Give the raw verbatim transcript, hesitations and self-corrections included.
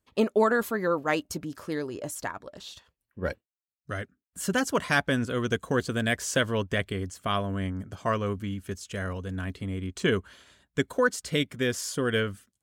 in order for your right to be clearly established. Right. Right. So that's what happens over the course of the next several decades following the Harlow v. Fitzgerald in nineteen eighty-two. The courts take this sort of